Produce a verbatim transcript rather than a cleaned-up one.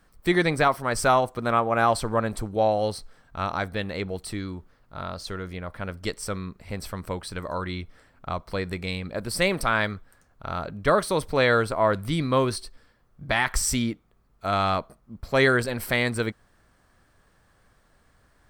figure things out for myself, but then I, when I also run into walls, uh, I've been able to uh, sort of, you know, kind of get some hints from folks that have already uh, played the game. At the same time, uh, Dark Souls players are the most backseat uh, players and fans of it.